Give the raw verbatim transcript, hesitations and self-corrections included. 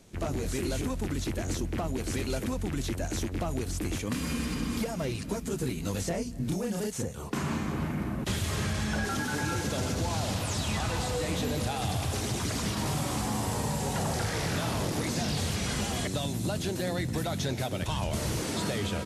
Power per la tua pubblicità su Power per la tua pubblicità su Power Station. Chiama il quattro tre nove sei due nove zero. The legendary production company Power Station.